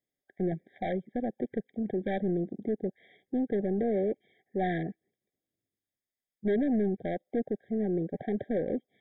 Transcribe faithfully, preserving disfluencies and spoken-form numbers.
là phải rất là tích cực, nhưng thực ra thì mình cũng tiêu cực. Nhưng cái vấn đề ấy là nếu mà mình có tiêu cực hay là mình có than thở ấy,